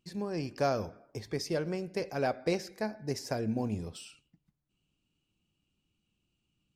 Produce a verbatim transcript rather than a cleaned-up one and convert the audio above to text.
turismo dedicado especialmente a la pesca de salmónidos.